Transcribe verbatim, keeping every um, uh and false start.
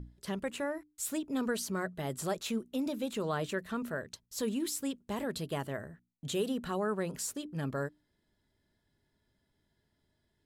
Temperature? Sleep Number smart beds let you individualize your comfort so you sleep better together. J D Power ranks Sleep Number